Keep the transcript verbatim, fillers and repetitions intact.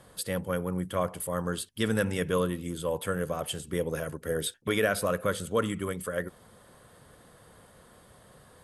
standpoint, when we've talked to farmers, given them the ability to use alternative options to be able to have repairs, we get asked a lot of questions. What are you doing for agriculture?